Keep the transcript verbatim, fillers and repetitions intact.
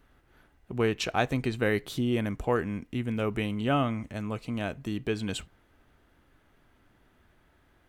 which I think is very key and important, even though being young and looking at the business